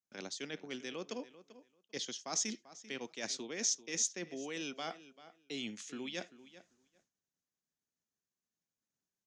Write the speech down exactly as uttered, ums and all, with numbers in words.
relacione con el del otro, eso es fácil, pero que a su vez este vuelva e influya